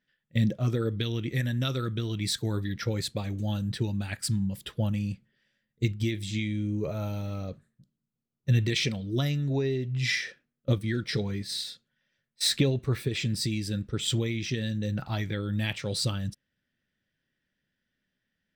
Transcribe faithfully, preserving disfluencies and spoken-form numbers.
and other ability and another ability score of your choice by one to a maximum of twenty. It gives you uh, an additional language of your choice, skill proficiencies in persuasion and either natural science.